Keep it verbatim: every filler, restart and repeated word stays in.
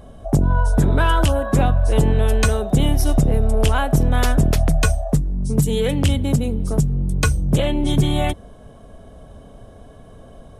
Mama dropping no no bills up in Muatna. The end of the bingo. End of the end.